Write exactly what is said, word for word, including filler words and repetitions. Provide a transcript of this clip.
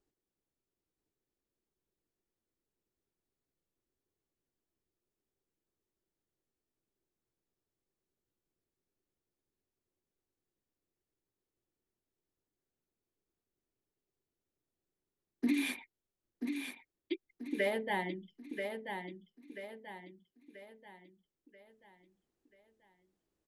Verdade, verdade, verdade, verdade, verdade, verdade.